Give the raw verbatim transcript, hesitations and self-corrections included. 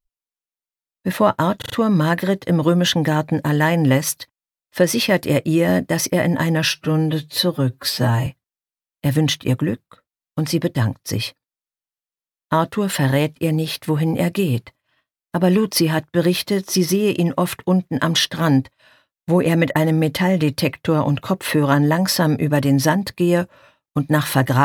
Bevor Arthur Margret im römischen Garten allein lässt, versichert er ihr, dass er in einer Stunde zurück sei. Er wünscht ihr Glück und sie bedankt sich. Arthur verrät ihr nicht, wohin er geht, aber Lucy hat berichtet, sie sehe ihn oft unten am Strand, wo er mit einem Metalldetektor und Kopfhörern langsam über den Sand gehe und nach vergrabenen